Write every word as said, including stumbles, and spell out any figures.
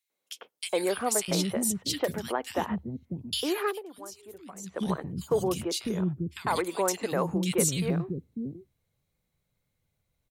And your conversation should reflect that. E. Harmony wants you to find someone who will get you. How are you going to know who gets you?